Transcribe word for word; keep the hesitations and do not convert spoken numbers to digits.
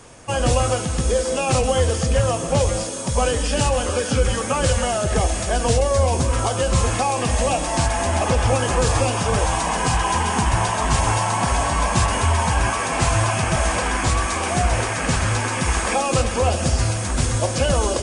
nine eleven is not a way to scare up votes, but a challenge that should unite America and the world against the common threats of the twenty-first century. Common threats of terrorism.